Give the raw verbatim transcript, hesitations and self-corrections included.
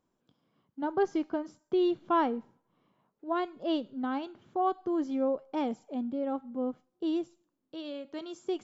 number sequence T five one eight nine four two zero S and date of birth is twenty six